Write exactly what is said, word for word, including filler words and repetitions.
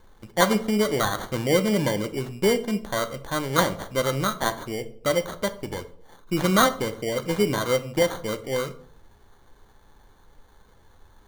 Everything that lasts for more than a moment is built in part upon lengths that are not actual but expectable, whose amount therefore is a matter of guesswork or